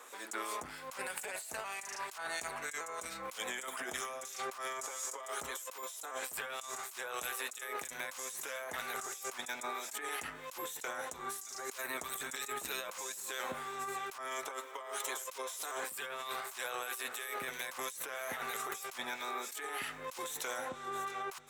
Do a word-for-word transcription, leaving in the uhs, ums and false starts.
иду. Мы на фестивале, они оклюют, они оклюют. Мою так пахнет вкусно. Сделал, сделал эти деньги густо. Она хочет меня, но внутри пусто. Когда нибудь увидимся, допустим. Мою так пахнет вкусно. Сделал, сделал эти деньги густо. Она хочет меня, но внутри пусто.